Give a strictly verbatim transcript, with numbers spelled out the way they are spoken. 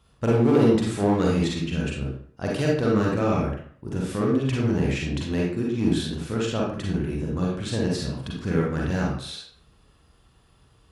But unwilling to form a hasty judgment, I kept on my guard with a firm determination to make good use of the first opportunity that might present itself to clear up my doubts.